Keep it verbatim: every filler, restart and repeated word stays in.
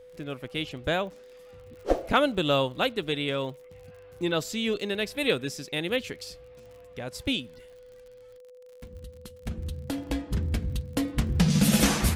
the notification bell, comment below, like the video, and I'll see you in the next video. This is Animatrix. Godspeed.